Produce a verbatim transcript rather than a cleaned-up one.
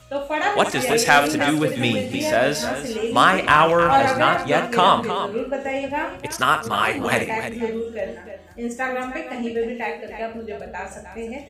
What does this have to do with me, he says. My hour has not yet come. It's not my wedding. Instagram पे कहीं पे भी type करके आप मुझे बता सकते हैं